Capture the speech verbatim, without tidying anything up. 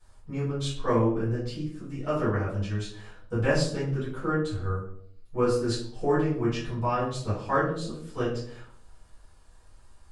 Newman's probe in the teeth of the other ravengers, the best thing that occurred to her was this hoarding which combines the hardness of flint